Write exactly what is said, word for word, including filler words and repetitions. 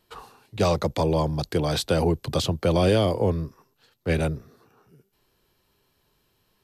jalkapalloammattilaista ja huipputason pelaajaa on meidän